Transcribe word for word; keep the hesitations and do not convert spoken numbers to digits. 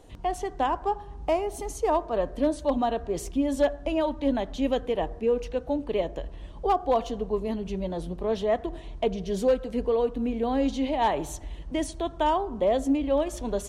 Essa etapa é essencial para transformar a pesquisa em alternativa terapêutica concreta. O aporte do governo de Minas no projeto é de dezoito vírgula oito milhões de reais. Desse total, dez milhões são da